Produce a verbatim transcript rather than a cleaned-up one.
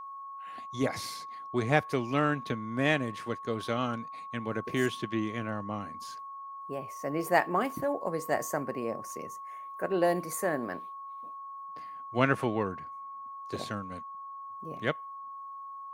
Yes, we have to learn to manage what goes on in what appears Yes. to be in our minds. Yes. And is that my thought or is that somebody else's? Got to learn discernment. Wonderful word, Yeah. discernment. Yeah. Yep.